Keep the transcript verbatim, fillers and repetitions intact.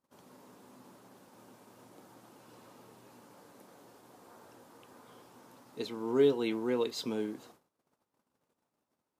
is really, really smooth.